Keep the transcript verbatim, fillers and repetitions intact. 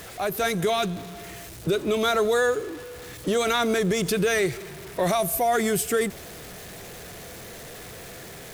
I thank God that no matter where you and I may be today or how far you strayed,